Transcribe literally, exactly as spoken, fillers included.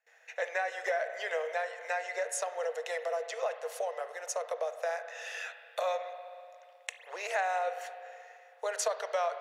And now you got, you know, now you, now you got somewhat of a game. But I do like the format. We're going to talk about that. Um, we have, we're going to talk about